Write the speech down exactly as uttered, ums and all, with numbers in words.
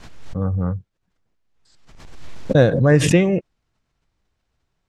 Aham. É, mas tem um.